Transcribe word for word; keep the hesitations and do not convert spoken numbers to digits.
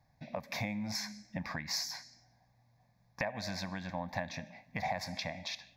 of kings and priests. That was his original intention. It hasn't changed.